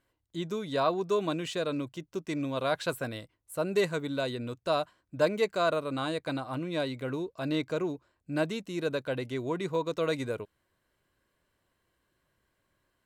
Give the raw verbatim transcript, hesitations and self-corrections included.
ಇದು ಯಾವುದೋ ಮನುಷ್ಯರನ್ನು ಕಿತ್ತು ತಿನ್ನುವ ರಾಕ್ಷಸನೇ, ಸಂದೇಹವಿಲ್ಲ ಎನ್ನುತ್ತಾ ದಂಗೆಕಾರರ ನಾಯಕನ ಅನುಯಾಯಿಗಳು ಅನೇಕರೂ ನದೀತೀರದ ಕಡೆಗೆ ಓಡಿಹೋಗತೊಡಗಿದರು.